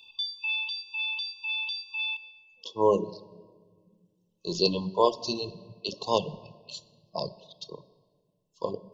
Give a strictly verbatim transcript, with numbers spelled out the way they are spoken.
Tourism is an important economic factor for